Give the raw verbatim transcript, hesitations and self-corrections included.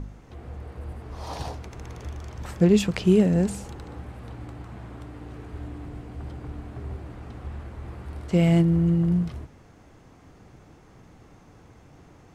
völlig okay ist. Denn